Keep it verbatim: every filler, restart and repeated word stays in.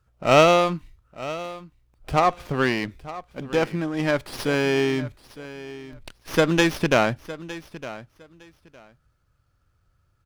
Um, um, top three. Top three. I definitely have to say, have to say Seven Days to Die. Seven Days to Die. Seven Days to Die.